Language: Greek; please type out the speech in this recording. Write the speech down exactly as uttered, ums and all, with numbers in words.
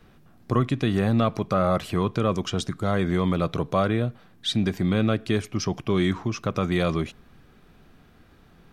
Πρόκειται για ένα από τα αρχαιότερα δοξαστικά ιδιόμελα τροπάρια, συντεθειμένα και στους οκτώ ήχους κατά διάδοχη.